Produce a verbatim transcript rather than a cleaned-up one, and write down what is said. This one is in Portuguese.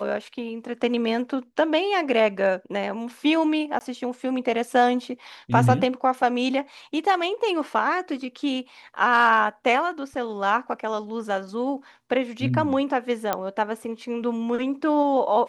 Eu acho que entretenimento também agrega, né? Um filme, assistir um filme interessante, passar Uhum. tempo com a família. E também tem o fato de que a tela do celular com aquela luz azul prejudica Hum. muito a visão. Eu estava sentindo muito ó,